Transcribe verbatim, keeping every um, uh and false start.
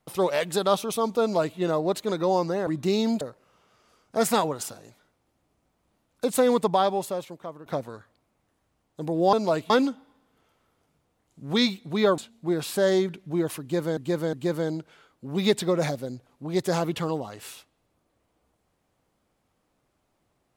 throw eggs at us or something? Like, you know, what's going to go on there? Redeemed? That's not what it's saying. It's saying what the Bible says from cover to cover. Number one, like, one, we we are we are saved, we are forgiven, given, given. We get to go to heaven. We get to have eternal life.